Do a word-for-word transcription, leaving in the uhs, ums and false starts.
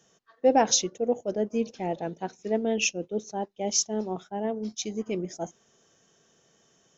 ببخشید تو رو خدا دیر کردم، تقصیر من شد. دو ساعت گشتم آخرم اون چیزی که میخواستم